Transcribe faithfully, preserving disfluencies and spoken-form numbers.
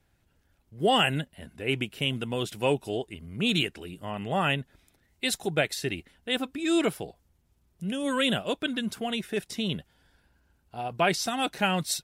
One, and they became the most vocal immediately online, is Quebec City. They have a beautiful new arena, opened in twenty fifteen. Uh, by some accounts,